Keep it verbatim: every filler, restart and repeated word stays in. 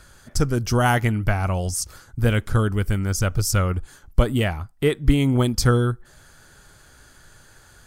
to the dragon battles that occurred within this episode. But yeah, it being winter,